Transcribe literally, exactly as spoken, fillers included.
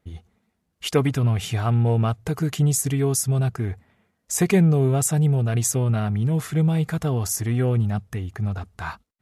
人々の批判も全く気にする様子もなく、世間の噂にもなりそうな身の振る舞い方をするようになっていくのだった。